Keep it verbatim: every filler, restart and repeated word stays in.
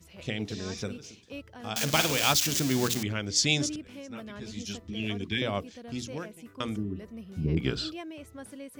came to me and said, uh, and by the way, Oscar's going to be working behind the scenes today. It's not because he's just doing the day off. He's working on the Vegas.